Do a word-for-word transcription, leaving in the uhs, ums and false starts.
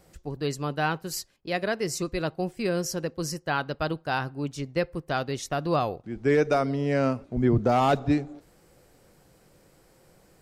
por dois mandatos e agradeceu pela confiança depositada para o cargo de deputado estadual. Desde a minha humildade,